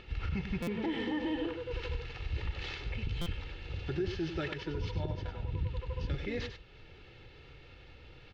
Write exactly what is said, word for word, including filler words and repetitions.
But this is like I said, a small town. So here's